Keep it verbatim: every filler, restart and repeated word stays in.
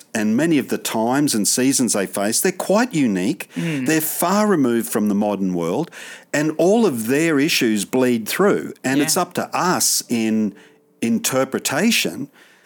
and many of the times and seasons they face, they're quite unique. Mm. They're far removed from the modern world, and all of their issues bleed through. And yeah. it's up to us in interpretation